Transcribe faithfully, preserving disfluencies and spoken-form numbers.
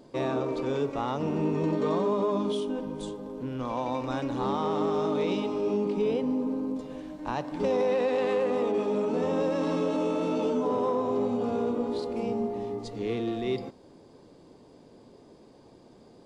Bankerset, når man har en kind at kende måneskin til et